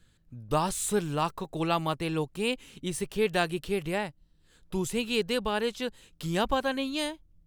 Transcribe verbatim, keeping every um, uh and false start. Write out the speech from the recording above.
दस लक्ख कोला मते लोकें इस खेढा गी खेढेआ ऐ। तुसें गी एह्दे बारे च कि'यां पता नेईं ऐ?